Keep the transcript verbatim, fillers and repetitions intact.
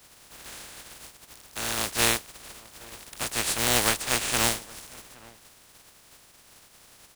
And I'll do, I'll do some more rotational.